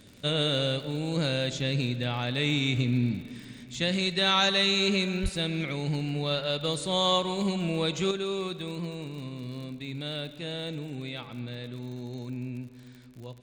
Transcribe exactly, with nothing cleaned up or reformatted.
جاءوها شهد عليهم شهد عليهم سمعهم وأبصارهم وجلودهم بما كانوا يعملون.